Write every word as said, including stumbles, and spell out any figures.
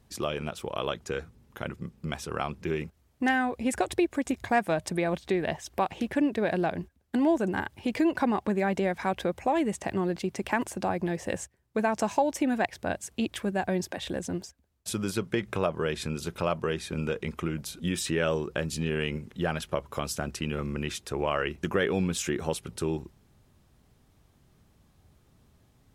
lie, and that's what I like to kind of mess around doing. Now, he's got to be pretty clever to be able to do this, but he couldn't do it alone. And more than that, he couldn't come up with the idea of how to apply this technology to cancer diagnosis without a whole team of experts, each with their own specialisms. So there's a big collaboration. There's a collaboration that includes U C L Engineering, Yanis Papakonstantinou and Manish Tiwari, the Great Ormond Street Hospital,